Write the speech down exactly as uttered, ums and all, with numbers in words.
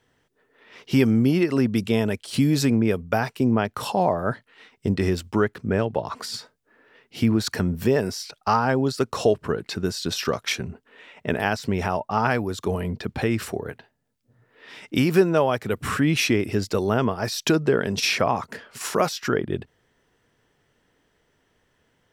He immediately began accusing me of backing my car into his brick mailbox. He was convinced I was the culprit to this destruction and asked me how I was going to pay for it. Even though I could appreciate his dilemma, I stood there in shock, frustrated.